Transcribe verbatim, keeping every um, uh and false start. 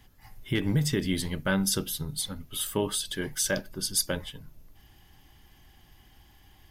He admitted using a banned substance and was forced to accept the suspension.